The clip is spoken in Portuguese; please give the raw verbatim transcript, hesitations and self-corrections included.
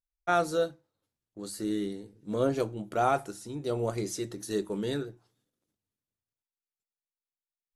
casa? Você manja algum prato assim? Tem alguma receita que você recomenda?